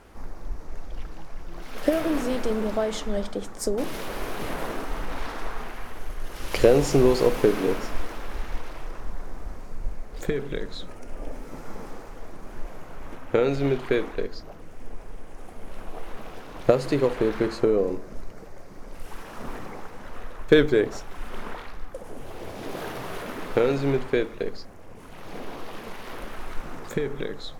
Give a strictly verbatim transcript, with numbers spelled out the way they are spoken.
Hören Sie den Geräuschen richtig zu? Grenzenlos auf Fehlplex. Fehlplex. Hören Sie mit Fehlplex. Lass dich auf Fehlplex hören. Fehlplex. Hören Sie mit Fehlplex. Fehlplex.